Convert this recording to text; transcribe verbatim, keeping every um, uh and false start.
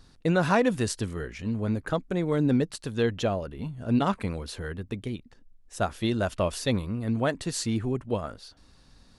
In the height of this diversion, when the company were in the midst of their jollity, a knocking was heard at the gate. Safie left off singing and went to see who it was.